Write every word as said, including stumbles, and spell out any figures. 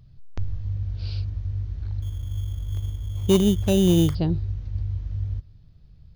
фильм про ниндзя.